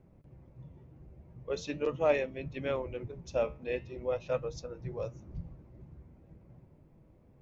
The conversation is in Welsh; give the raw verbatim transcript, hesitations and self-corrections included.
Oes unrhyw rhai yn mynd i mewn yn gyntaf neu ydy'n well aros tan y diwedd?